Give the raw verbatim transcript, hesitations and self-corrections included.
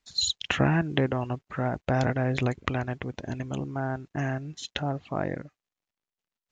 Stranded on a paradise-like planet with Animal Man and Starfire.